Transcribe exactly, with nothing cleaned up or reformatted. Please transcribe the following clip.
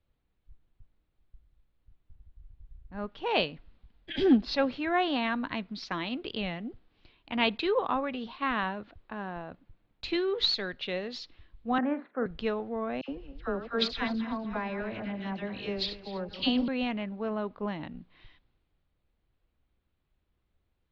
Okay, so here I am. I'm signed in, and I do already have uh, two searches. One is for Gilroy, for a first-time home buyer, and another is for Cambrian and Willow Glen.